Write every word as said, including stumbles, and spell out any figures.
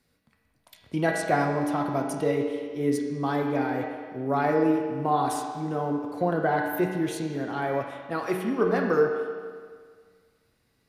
The next guy I want to talk about today is my guy, Riley Moss. You know him, a cornerback, fifth-year senior in Iowa. Now, if you remember,